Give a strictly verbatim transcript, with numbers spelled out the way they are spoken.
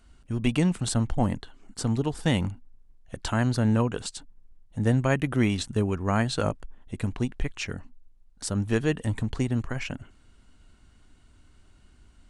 You will begin from some point, some little thing, at times unnoticed, and then by degrees there would rise up a complete picture, some vivid and complete impression.